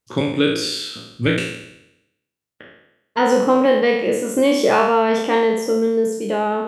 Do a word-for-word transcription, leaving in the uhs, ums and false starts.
Komplett weg? Also, komplett weg ist es nicht, aber ich kann jetzt zumindest wieder